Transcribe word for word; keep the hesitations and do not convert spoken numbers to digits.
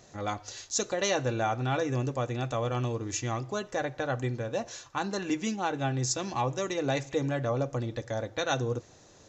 So கிடையாதுல்ல. அதனால் இது வந்து பார்த்திங்கன்னா தவறான ஒரு விஷயம். அக்வயர்ட் கேரக்டர் அப்படின்றத அந்த லிவிங் ஆர்கானிசம் அதோடைய லைஃப் டைமில் டெவலப் பண்ணிக்கிட்ட கேரக்டர். அது ஒரு